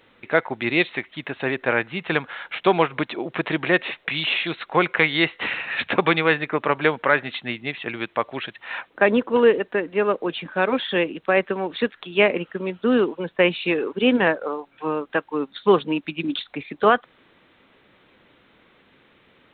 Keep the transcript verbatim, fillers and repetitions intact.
И как уберечься, какие-то советы родителям, что, может быть, употреблять в пищу, сколько есть, чтобы не возникло проблем в праздничные дни, все любят покушать. Каникулы – это дело очень хорошее, и поэтому все-таки я рекомендую в настоящее время в такой сложной эпидемической ситуации